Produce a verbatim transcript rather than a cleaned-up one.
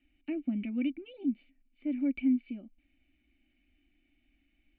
"I wonder what it means," said Hortensio.